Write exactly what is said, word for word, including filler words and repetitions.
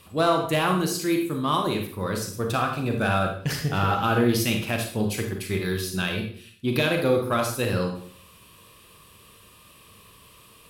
Well, down the street from Molly, of course, if we're talking about uh, Ottery Saint Catchpole Trick-or-Treaters night, you got to go across the hill